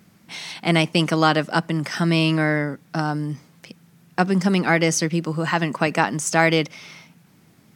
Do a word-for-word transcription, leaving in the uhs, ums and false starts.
And I think a lot of up and coming or um, up and coming artists or people who haven't quite gotten started,